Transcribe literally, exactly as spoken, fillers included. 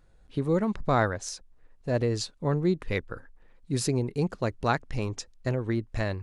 He wrote on papyrus, that is, on reed paper, using an ink like black paint and a reed pen.